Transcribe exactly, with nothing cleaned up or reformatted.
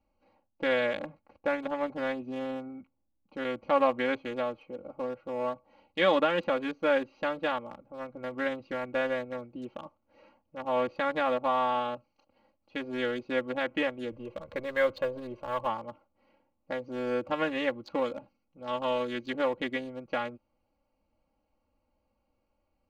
对，但是他们可能已经就是跳到别的学校去了，或者说，因为我当时小学是在乡下嘛，他们可能不是很喜欢待在那种地方。然后乡下的话，确实有一些不太便利的地方，肯定没有城市里繁华嘛。但是他们人也不错的，然后有机会我可以跟你们讲。